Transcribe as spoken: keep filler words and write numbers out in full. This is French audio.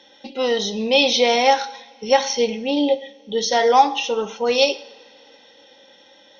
La pipeuse mégère versait l'huile de sa lampe sur le foyer.